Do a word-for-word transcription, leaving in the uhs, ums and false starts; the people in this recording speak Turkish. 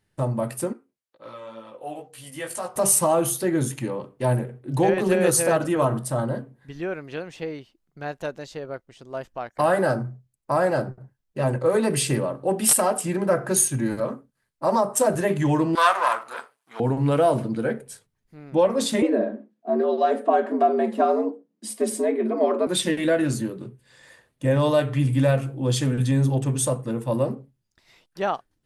Tam baktım. Ee, o P D F'de hatta sağ üstte gözüküyor. Yani Evet Google'ın evet evet. gösterdiği var bir tane. Biliyorum canım, şey Meltem'den şeye bakmıştım, Life Park'a. Aynen. Aynen. Yani öyle bir şey var. O bir saat yirmi dakika sürüyor. Ama hatta direkt yorumlar vardı. Yorumları aldım direkt. Bu Hmm. arada şey de hani o Life Park'ın ben mekanın sitesine girdim. Orada da şeyler yazıyordu. Genel olarak bilgiler, ulaşabileceğiniz otobüs hatları falan. Ya